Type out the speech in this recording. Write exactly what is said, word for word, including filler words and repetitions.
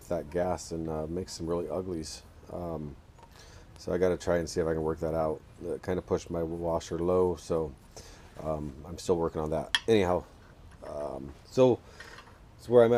that gas and uh, make some really uglies. Um, so I got to try and see if I can work that out. It kind of pushed my washer low, so um, I'm still working on that. Anyhow, um, so that's where I'm at.